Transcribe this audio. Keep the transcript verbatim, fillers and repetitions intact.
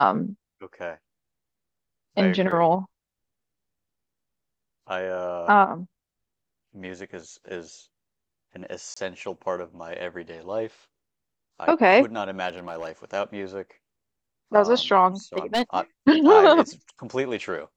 um, Okay. I in agree. general. I uh Um, music is is an essential part of my everyday life. I okay, could not imagine my life without music. that was a Um, strong so I'm statement. I, I it's completely true.